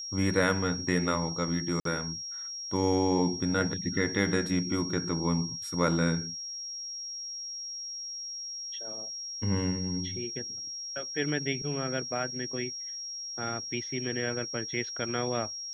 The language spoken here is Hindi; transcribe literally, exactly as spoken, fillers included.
वी रैम देना होगा, वीडियो रैम। तो बिना डेडिकेटेड जीपीयू के तो वो इम्पॉसिबल है। अच्छा। हम्म। ठीक है, तब फिर मैं देखूंगा अगर बाद में कोई पीसी मैंने अगर परचेज करना हुआ